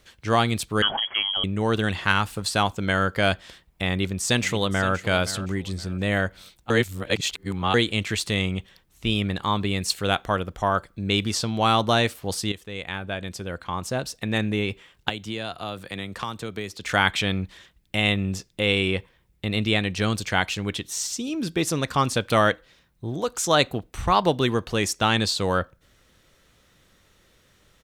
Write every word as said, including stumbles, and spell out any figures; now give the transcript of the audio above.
drawing inspiration from the northern half of South America and even Central America, Central America some regions America. in there. Very, very interesting theme and ambience for that part of the park. Maybe some wildlife. We'll see if they add that into their concepts. And then the idea of an Encanto-based attraction and a an Indiana Jones attraction, which it seems based on the concept art, looks like will probably replace Dinosaur.